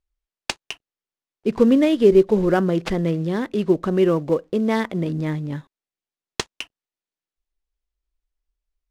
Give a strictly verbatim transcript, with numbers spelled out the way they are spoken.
ikũmi na igĩrĩ kũhũra maita na inya igũka mĩrongo ĩna na inyanya.